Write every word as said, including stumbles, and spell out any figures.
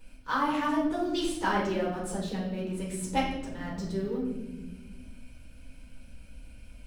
I haven't the least idea what such young ladies expect a man to do.